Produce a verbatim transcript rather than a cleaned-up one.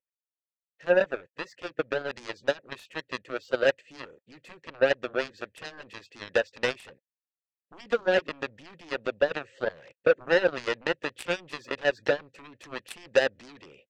However, this capability is not restricted to a select few. You too can ride the waves of challenges to your destination. We delight in the beauty of the butterfly, but rarely admit the changes it has gone through to achieve that beauty.